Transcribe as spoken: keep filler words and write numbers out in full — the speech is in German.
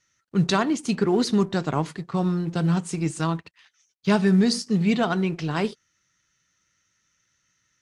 Und dann ist die Großmutter draufgekommen, dann hat sie gesagt, ja, wir müssten wieder an den gleichen